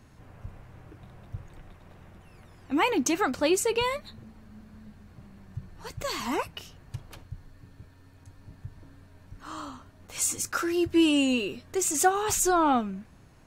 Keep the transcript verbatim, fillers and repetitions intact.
Am I in a different place again? What the heck? Oh, this is creepy. This is awesome.